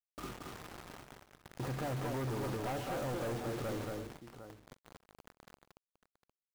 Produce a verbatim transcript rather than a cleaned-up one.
Какая погода в Алтайский край?